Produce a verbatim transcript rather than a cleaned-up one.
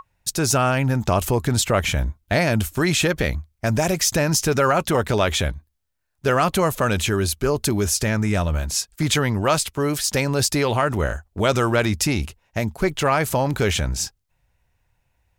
design and thoughtful construction, and free shipping, and that extends to their outdoor collection. Their outdoor furniture is built to withstand the elements, featuring rust-proof stainless steel hardware, weather-ready teak, and quick-dry foam cushions.